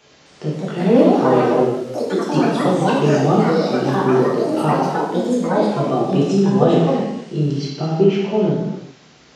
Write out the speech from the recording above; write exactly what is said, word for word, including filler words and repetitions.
in this Papish column.